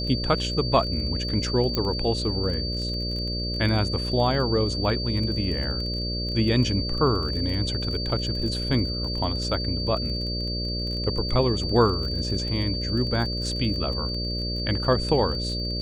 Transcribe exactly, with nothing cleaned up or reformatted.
He touched the button which controlled the repulsive rays, and as the flyer rose lightly into the air, the engine purred in answer to the touch of his finger upon a second button. The propellers whirred as his hand drew back the speed lever, and Carthoris,